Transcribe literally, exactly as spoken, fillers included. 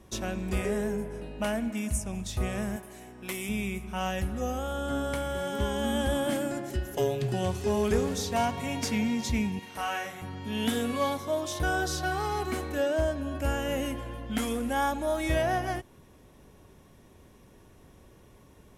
缠绵满地从前，理还乱。风过后留下片寂静海，日落后傻傻的等待，路那么远。